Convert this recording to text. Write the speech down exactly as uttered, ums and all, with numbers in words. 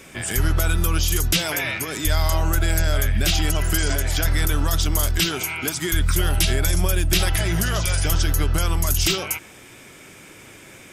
Everybody know that she a bad one, but y'all already had her. Now she in her feelings, jacking and rocks in my ears. Let's get it clear, it ain't money, then I can't hear her. Don't check the band on my trip.